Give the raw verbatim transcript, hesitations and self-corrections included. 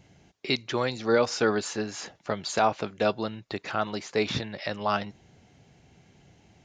It joins rail services from south of Dublin to Connolly station and Line